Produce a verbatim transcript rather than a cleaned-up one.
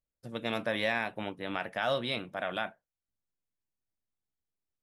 Eso fue que no te había como que marcado bien para hablar.